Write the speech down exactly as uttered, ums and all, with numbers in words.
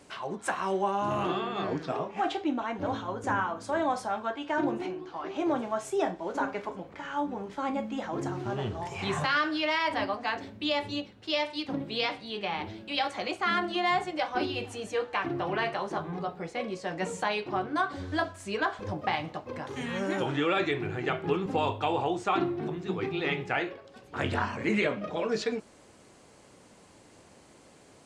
口罩啊！口罩？因為出邊買唔到口罩，所以我上過啲交換平台，希望用我私人補習嘅服務交換翻一啲口罩翻嚟咯。而三 E 咧就係講緊 B F E、P F E 同 V F E 嘅，要有齊呢三 E 咧，先至可以至少隔到咧九十五個 percent 以上嘅細菌啦、粒子啦同病毒㗎。仲要咧認明係日本貨，夠厚身，咁先為啲靚仔。哎呀，呢啲又唔講得清。